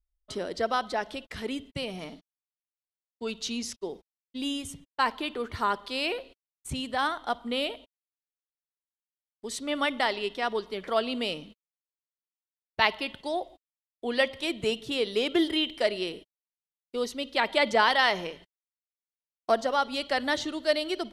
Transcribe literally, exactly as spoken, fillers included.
जब आप जाके खरीदते हैं कोई चीज़ को, प्लीज़ पैकेट उठा के सीधा अपने उसमें मत डालिए, क्या बोलते हैं, ट्रॉली में। पैकेट को उलट के देखिए, लेबल रीड करिए कि उसमें क्या क्या जा रहा है। और जब आप ये करना शुरू करेंगे तो